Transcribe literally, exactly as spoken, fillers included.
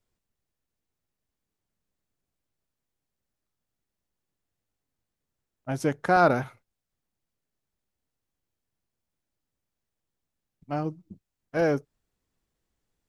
Mas é, cara, mas eu- é,